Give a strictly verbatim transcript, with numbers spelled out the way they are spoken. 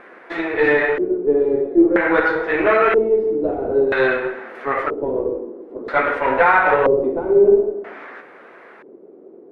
with technologies uh, for, for, for, for that or